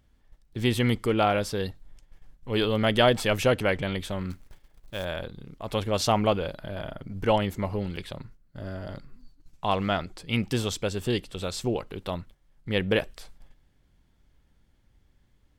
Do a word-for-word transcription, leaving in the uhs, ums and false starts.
det finns ju mycket att lära sig. Och de här guides, jag försöker verkligen liksom eh, att de ska vara samlade, eh, bra information liksom, eh, allmänt, inte så specifikt och så här svårt, utan mer brett.